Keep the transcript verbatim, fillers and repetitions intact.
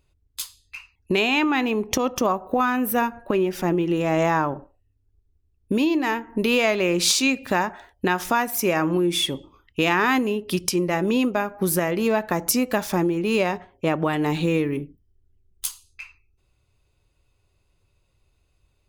Neema ni mtoto wa kwanza kwenye familia yao. Mina ndiye aliyeshika nafasi ya mwisho, yaani kitinda mimba kuzaliwa katika familia ya Bwana Heri.